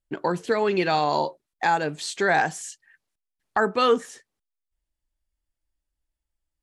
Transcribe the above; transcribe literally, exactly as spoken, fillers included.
or throwing it all out of stress are both